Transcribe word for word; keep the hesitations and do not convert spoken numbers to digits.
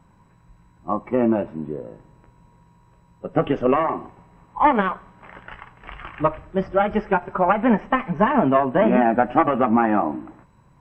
Okay, messenger. What took you so long? Oh, now. Look, mister, I just got the call. I've been at Stanton's Island all day. Yeah, I got troubles of my own.